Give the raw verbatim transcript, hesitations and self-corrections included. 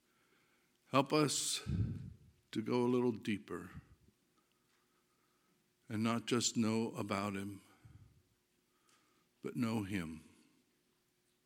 Help us to go a little deeper and not just know about him, but know him.